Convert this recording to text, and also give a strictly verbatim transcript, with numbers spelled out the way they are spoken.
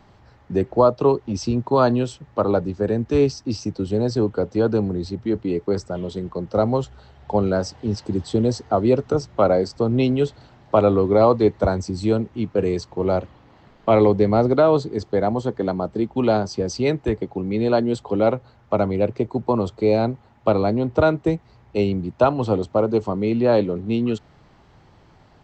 de cuatro y cinco años para las diferentes instituciones educativas del municipio de Piedecuesta. Nos encontramos con las inscripciones abiertas para estos niños para los grados de transición y preescolar. Para los demás grados esperamos a que la matrícula se asiente, que culmine el año escolar para mirar qué cupo nos quedan para el año entrante, e invitamos a los padres de familia de los niños